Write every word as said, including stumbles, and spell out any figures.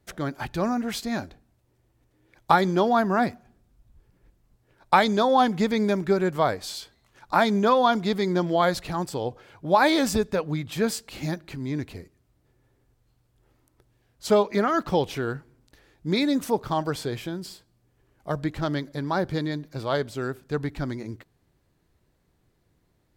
going, I don't understand. I know I'm right. I know I'm giving them good advice. I know I'm giving them wise counsel. Why is it that we just can't communicate? So in our culture, meaningful conversations are becoming, in my opinion, as I observe, they're becoming inc-